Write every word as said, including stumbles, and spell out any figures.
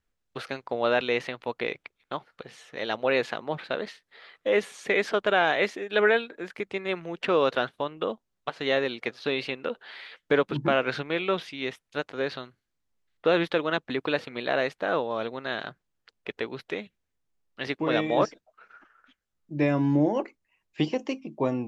buscan como darle ese enfoque de que, no, pues el amor es amor, ¿sabes? Es, es otra, es, la verdad es que tiene mucho trasfondo, más allá del que te estoy diciendo, pero pues Ujú. para resumirlo, sí es, trata de eso. ¿Tú has visto alguna película similar a esta o alguna que te guste? Así como de amor. Pues de amor, fíjate que cuando